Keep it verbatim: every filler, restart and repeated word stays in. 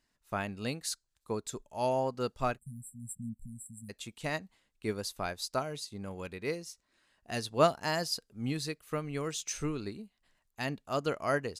find links, go to all the podcast listening places that you can, give us five stars, you know what it is, as well as music from yours truly and other artists.